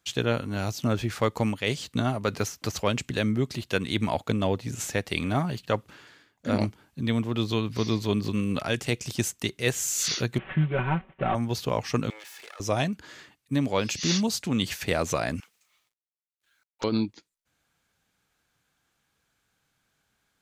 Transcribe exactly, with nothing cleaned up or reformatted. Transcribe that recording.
Stelle, da hast du natürlich vollkommen recht, ne? Aber das, das Rollenspiel ermöglicht dann eben auch genau dieses Setting, ne? Ich glaube, genau. ähm, in dem Moment, wo du so, wo du so, so ein alltägliches D S-Gefüge hast, da musst du auch schon irgendwie fair sein. In dem Rollenspiel musst du nicht fair sein. Und